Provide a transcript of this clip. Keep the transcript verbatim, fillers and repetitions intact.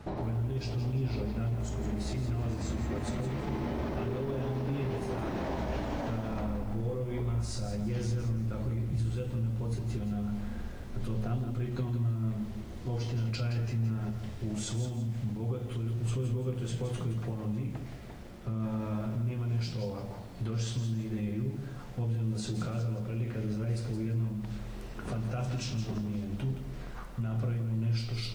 Nešto nižoj nadmorskoj visini nalazi se u Švedskoj, ali ovo je ambijent sa borovima, sa jezerom, tako izuzetno me podsjetio na, na to tamo. Pritom opština Čajetina u svom bogatoj, u svojoj bogatoj sportskoj ponudi nema nešto ovako. Došli smo na ideju, obzirom da se ukazala prilika da zaista u jednom fantastičnom ambijentu napravimo nešto što